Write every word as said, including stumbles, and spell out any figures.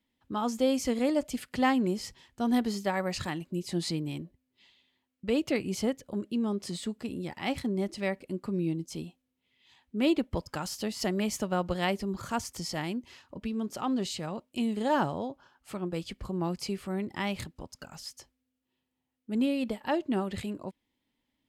Maar als deze relatief klein is, dan hebben ze daar waarschijnlijk niet zo'n zin in. Beter is het om iemand te zoeken in je eigen netwerk en community. Mede-podcasters zijn meestal wel bereid om gast te zijn op iemand anders show in ruil voor een beetje promotie voor hun eigen podcast. Wanneer je de uitnodiging op